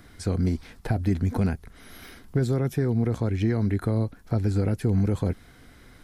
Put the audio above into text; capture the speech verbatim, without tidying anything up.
نظامی تبدیل می کند. وزارت امور خارجه آمریکا و وزارت امور خارجه